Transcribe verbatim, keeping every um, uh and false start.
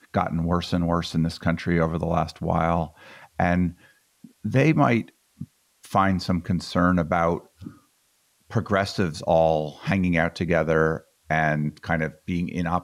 gotten worse and worse in this country over the last while. And they might find some concern about progressives all hanging out together and kind of being in op